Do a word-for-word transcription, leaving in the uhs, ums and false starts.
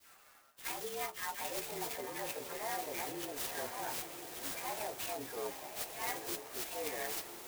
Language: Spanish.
María aparece en la segunda temporada del anime de Star Wars. Kyle Kenko, Sandy Gutierrez,